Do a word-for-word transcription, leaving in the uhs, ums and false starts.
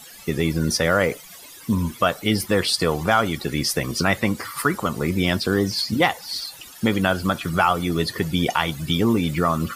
they then say, all right, but is there still value to these things? And I think frequently the answer is yes. Maybe not as much value as could be ideally drawn